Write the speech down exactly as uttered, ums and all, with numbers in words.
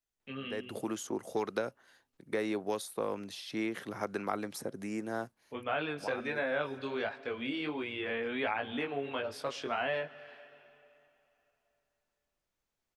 بداية امم. دخول السوق الخردة، جاي بواسطة من الشيخ لحد المعلم سردينة. والمعلم سردينة وعامل ياخده ويحتويه وي- ويعلمه وما يأثرش معاه.